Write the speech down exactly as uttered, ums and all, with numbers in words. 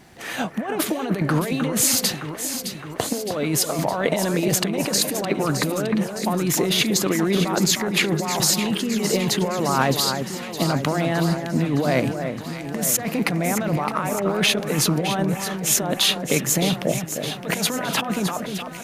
What if one of the greatest ploys of our enemy is to make us feel like we're good on these issues that we read about in Scripture while sneaking it into our lives in a brand new way? The second commandment about idol worship is one such example. Because we're not talking about